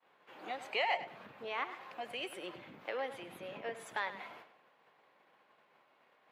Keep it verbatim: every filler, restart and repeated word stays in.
It was good. Yeah? It was easy. It was easy. It was fun.